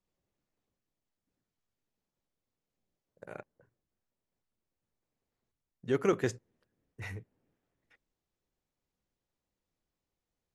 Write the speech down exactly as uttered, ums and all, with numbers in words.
Ah, yo creo que es,